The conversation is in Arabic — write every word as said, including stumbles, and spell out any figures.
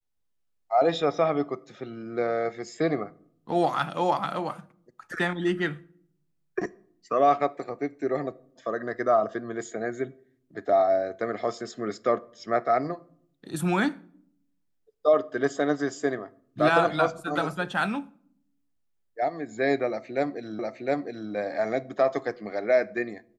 معلش يا صاحبي، كنت في ال- في السينما. اوعى اوعى اوعى. كنت تعمل ايه كده؟ صراحة خدت خطيبتي، رحنا اتفرجنا كده على فيلم لسه نازل بتاع تامر حسني اسمه الستارت، سمعت عنه؟ اسمه ايه؟ ستارت لسه نازل السينما، بتاع لا تامر لا، حسني صدق ما واحمد سمعتش زكي. عنه. يا عم ازاي؟ ده الافلام الافلام الاعلانات بتاعته كانت مغرقة الدنيا.